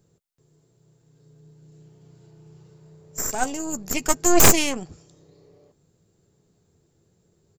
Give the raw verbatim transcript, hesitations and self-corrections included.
салют дико тусим